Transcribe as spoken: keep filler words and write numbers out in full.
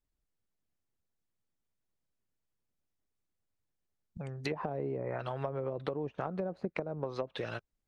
دي حقيقة، يعني هما ما بيقدروش، عندي نفس الكلام بالظبط يعني.